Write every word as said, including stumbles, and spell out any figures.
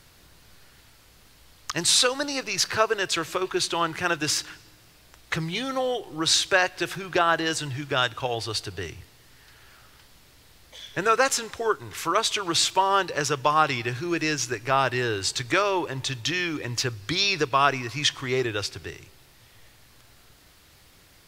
And so many of these covenants are focused on kind of this communal respect of who God is and who God calls us to be. And though that's important for us to respond as a body to who it is that God is, to go and to do and to be the body that He's created us to be,